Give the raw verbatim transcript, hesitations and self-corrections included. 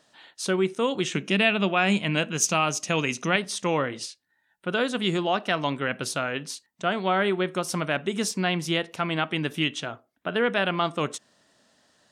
So we thought we should get out of the way and let the stars tell these great stories. For those of you who like our longer episodes, don't worry, we've got some of our biggest names yet coming up in the future, but they're about a month or two.